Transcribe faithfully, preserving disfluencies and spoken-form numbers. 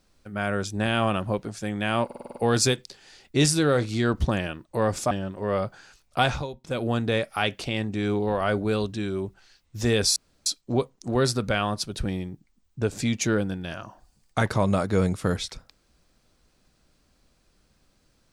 it matters now and I'm hoping for things now? Or is it, is there a year plan or a plan or a, I hope that one day I can do or I will do this? What, where's the balance between the future and the now? I call not going first.